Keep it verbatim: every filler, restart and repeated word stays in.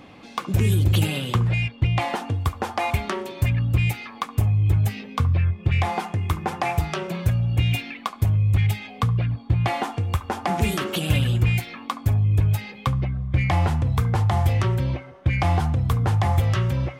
D-Game.